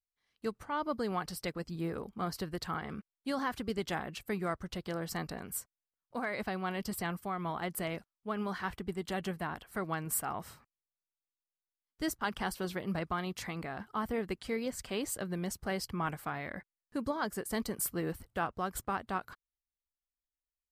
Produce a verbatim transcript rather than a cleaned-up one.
You'll probably want to stick with you most of the time. You'll have to be the judge for your particular sentence. Or if I wanted to sound formal, I'd say one will have to be the judge of that for oneself. This podcast was written by Bonnie Trenga, author of The Curious Case of the Misplaced Modifier, who blogs at sentence sleuth dot blogspot dot com.